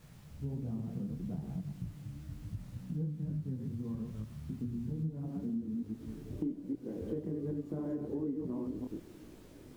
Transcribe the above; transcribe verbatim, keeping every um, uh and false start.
pulled out towards the back. Just after the door, you can pull it out and you can keep that chicken inside, or you can always